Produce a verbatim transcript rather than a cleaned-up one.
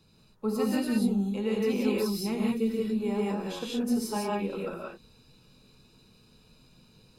Aux États-Unis, elle a été aussi invitée régulière à la Chopin Society of Art.